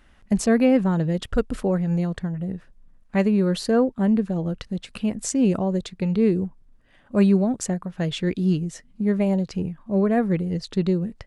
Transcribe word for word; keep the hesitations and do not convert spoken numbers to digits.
And Sergei Ivanovich put before him the alternative. Either you are so undeveloped that you can't see all that you can do, or you won't sacrifice your ease, your vanity, or whatever it is to do it.